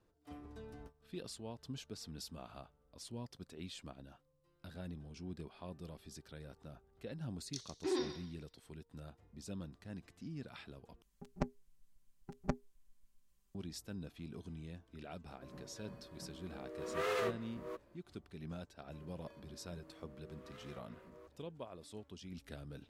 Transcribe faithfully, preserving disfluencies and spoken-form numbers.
في أصوات مش بس بنسمعها، أصوات بتعيش معنا، أغاني موجودة وحاضرة في ذكرياتنا، كأنها موسيقى تصويرية لطفولتنا بزمن كان كتير أحلى وأبطأ. يستنى فيه الأغنية، يلعبها على الكاسيت ويسجلها على كاسيت ثاني، يكتب كلماتها على الورق برسالة حب لبنت الجيران. تربى على صوته جيل كامل،